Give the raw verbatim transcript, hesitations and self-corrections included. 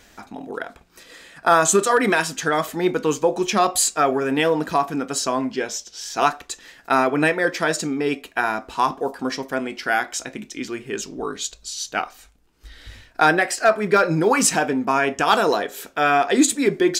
mumble rap. Uh, so it's already a massive turnoff for me, but those vocal chops uh, were the nail in the coffin that the song just sucked. Uh, when Nightmare tries to make uh, pop or commercial-friendly tracks, I think it's easily his worst stuff. Uh, next up, we've got Noise Heaven by Dada Life. Uh, I used to be a big